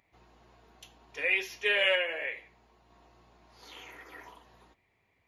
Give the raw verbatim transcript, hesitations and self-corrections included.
Tasty!